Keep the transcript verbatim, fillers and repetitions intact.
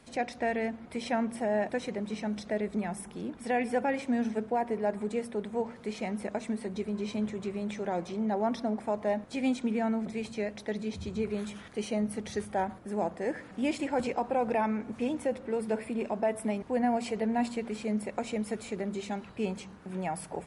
dwadzieścia cztery tysiące sto siedemdziesiąt cztery wnioski. Zrealizowaliśmy już wypłaty dla dwudziestu dwóch tysięcy osiemset dziewięćdziesięciu dziewięciu rodzin na łączną kwotę dziewięć milionów dwieście czterdzieści dziewięć tysięcy trzysta złotych. Jeśli chodzi o program pięćset plus, do chwili obecnej wpłynęło siedemnaście tysięcy osiemset siedemdziesiąt pięć wniosków.